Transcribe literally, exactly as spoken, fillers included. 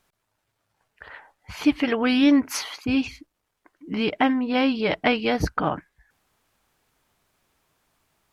Tifelwiyin n tseftit deg amyag agaz com.